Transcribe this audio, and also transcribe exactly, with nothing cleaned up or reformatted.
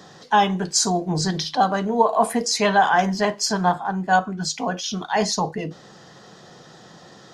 Einbezogen sind dabei nur offizielle Einsätze nach Angaben des Deutschen Eishockeybundes.